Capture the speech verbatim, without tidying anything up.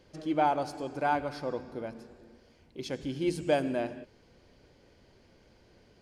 kiválasztott drága sarokkövet, és aki hisz benne,